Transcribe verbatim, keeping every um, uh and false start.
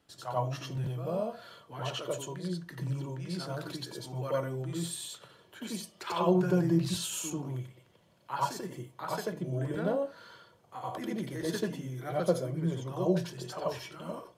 გაუჩნდება ვაჟკაცობის, გმირობის, ან ქრისტეს მოყარეობის თვის თავდადების სურვილი. ასეთი, ასეთი მოვლენა აპირიქით ესეთი რაღაცა ვინმეს რომ გაუჩნდეს თავში რა.